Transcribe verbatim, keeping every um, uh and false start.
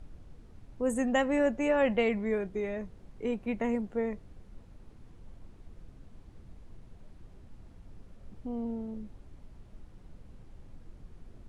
वो जिंदा भी होती है और डेड भी होती है एक ही टाइम पे। हम्म।